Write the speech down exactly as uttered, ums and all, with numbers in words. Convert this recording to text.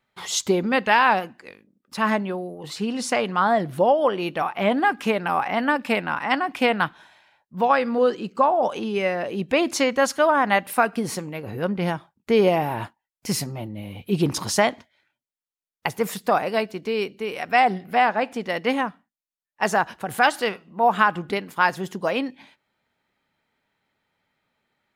stemme, der tager han jo hele sagen meget alvorligt, og anerkender, og anerkender, og anerkender. Hvorimod i går i, uh, i B T, der skriver han, at folk gider simpelthen ikke at høre om det her. Det er, det er simpelthen uh, ikke interessant. Altså, det forstår jeg ikke rigtigt. Det, det, hvad, er, hvad er rigtigt af det her? Altså, for det første, hvor har du den fra? Altså, hvis du går ind